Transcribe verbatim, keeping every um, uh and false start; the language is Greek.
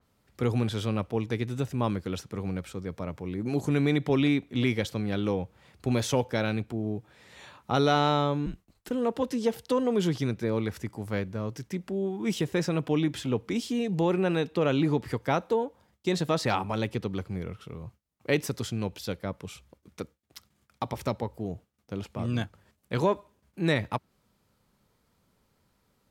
προηγούμενη σεζόν απόλυτα, γιατί δεν τα θυμάμαι κιόλας στα προηγούμενα επεισόδια πάρα πολύ. Μου έχουν μείνει πολύ λίγα στο μυαλό που με σόκαραν ή που. Αλλά θέλω να πω ότι γι' αυτό νομίζω γίνεται όλη αυτή η κουβέντα. Ότι τύπου είχε θέσει ένα πολύ ψηλό πύχη, μπορεί να είναι τώρα λίγο πιο κάτω και είναι σε φάση α, μαλά και το Black Mirror, ξέρω. Έτσι θα το συνόψιζα κάπως. Από αυτά που ακούω, τέλος πάντων. Ναι. Εγώ, ναι.